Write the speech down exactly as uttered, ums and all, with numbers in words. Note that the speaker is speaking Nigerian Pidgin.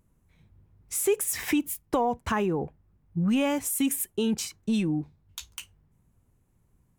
six feet tall Tayo wear six inch heel.